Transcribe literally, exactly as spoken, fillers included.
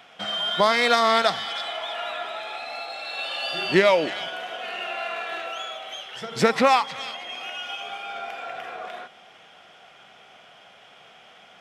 My Lord. Yo. C'est là.